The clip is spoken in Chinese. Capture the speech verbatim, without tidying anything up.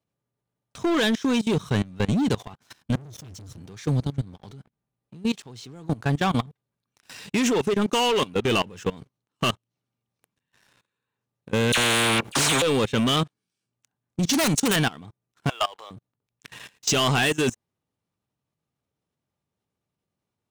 突然说一句很文艺的话，能够化解很多生活当中的矛盾。因为瞅媳妇儿跟我干仗了。于是我非常高冷的对老婆说：“哼，呃，你问我什么？你知道你错在哪儿吗？老婆，小孩子。”